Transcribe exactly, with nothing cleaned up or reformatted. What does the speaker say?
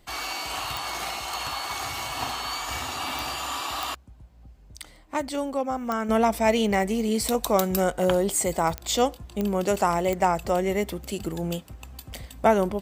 Aggiungo man mano la farina di riso con eh, il setaccio in modo tale da togliere tutti i grumi. Vado un po'